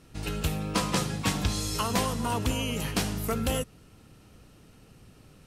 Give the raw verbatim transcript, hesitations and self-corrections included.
I'm on my way from